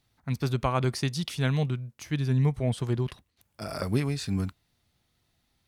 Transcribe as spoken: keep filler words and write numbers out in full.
un espèce de paradoxe éthique finalement de tuer des animaux pour en sauver d'autres. Euh, oui, oui, c'est une bonne